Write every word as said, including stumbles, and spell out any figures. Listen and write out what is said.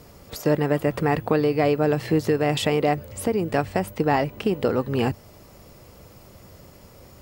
Többször nevezett már kollégáival a főzőversenyre, szerinte a fesztivál két dolog miatt